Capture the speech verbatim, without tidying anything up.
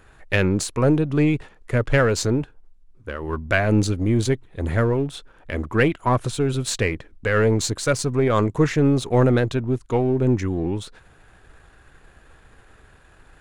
and splendidly caparisoned, there were bands of music and heralds, and great officers of state, bearing successively on cushions ornamented with gold and jewels,